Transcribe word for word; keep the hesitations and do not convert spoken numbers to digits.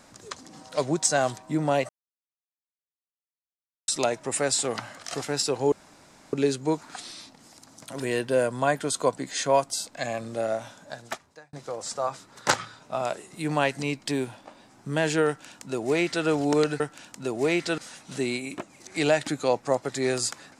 a good sound. You might like Professor Professor Hoadley's book with uh, microscopic shots and uh, and technical stuff. Uh, you might need to measure the weight of the wood, the weight of the electrical properties,